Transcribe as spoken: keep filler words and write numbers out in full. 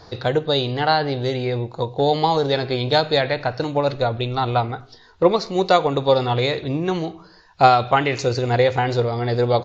கடுப்பாக என்னடா அது வெறி கோவமாக வருது எனக்கு எங்கேயா போய் யார்ட்டையா கத்தணும் போல இருக்குது அப்படின்லாம் இல்லாமல் ரொம்ப ஸ்மூத்தாக கொண்டு போகிறதுனாலேயே இன்னமும் பாண்டியன் ஸ்டோர்ஸுக்கு நிறைய ஃபேன்ஸ் வருவாங்கன்னு எதிர்பார்க்க